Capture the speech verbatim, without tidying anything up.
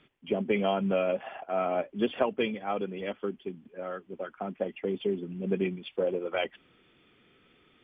jumping on the, uh, just helping out in the effort to uh, with our contact tracers and limiting the spread of the vaccine.